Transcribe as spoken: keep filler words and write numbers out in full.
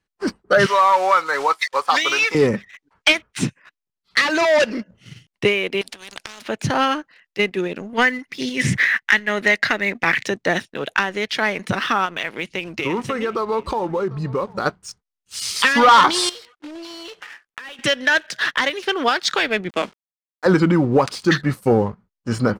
That's all one, mate. What's what's happening here? It alone. They they're doing Avatar. They're doing One Piece. I know they're coming back to Death Note. Are they trying to harm everything? Don't forget about Cowboy Bebop. That's trash. Me, me, I did not. I didn't even watch Cowboy Bebop. I literally watched it before this Netflix